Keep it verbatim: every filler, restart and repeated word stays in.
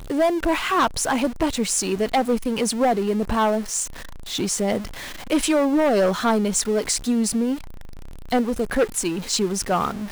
"Then perhaps I had better see that everything is ready in the palace," she said, "if your royal highness will excuse me." And with a curtsy she was gone.